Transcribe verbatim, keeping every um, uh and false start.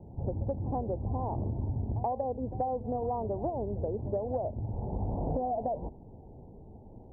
for six hundred pounds. Although these bells no longer ring, they still work. So, but